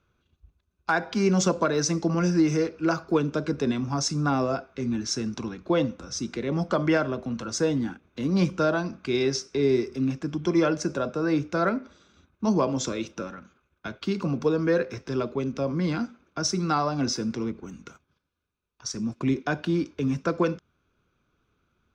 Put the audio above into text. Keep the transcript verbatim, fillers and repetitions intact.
Aquí nos aparecen, como les dije, las cuentas que tenemos asignadas en el centro de cuentas. Si queremos cambiar la contraseña en Instagram, que es eh, en este tutorial se trata de Instagram, nos vamos a Instagram. Aquí, como pueden ver, esta es la cuenta mía asignada en el centro de cuentas. Hacemos clic aquí en esta cuenta.